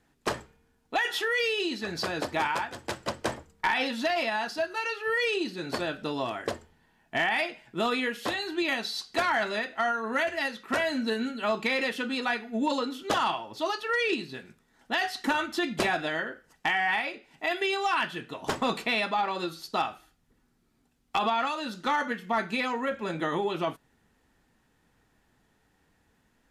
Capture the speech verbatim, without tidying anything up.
Let's reason, says God. Isaiah said, let us reason, saith the Lord. Alright? Though your sins be as scarlet, or red as crimson, okay, they shall be like wool and snow. So let's reason. Let's come together, alright, and be logical, okay, about all this stuff. About all this garbage by Gail Riplinger, who was a